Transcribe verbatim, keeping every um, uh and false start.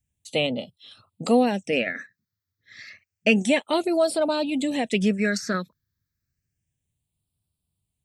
standing. Go out there. And get, every once in a while, you do have to give yourself